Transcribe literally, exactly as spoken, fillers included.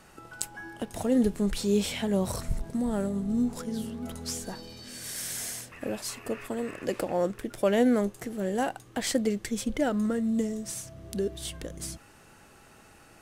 Le problème de pompier. Alors, comment allons-nous résoudre ça? Alors, c'est quoi le problème? D'accord, on n'a plus de problème. Donc voilà, achat d'électricité à Manès de Super D C.